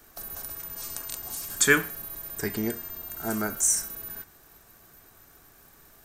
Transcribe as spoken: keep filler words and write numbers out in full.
Two. Taking it. I'm at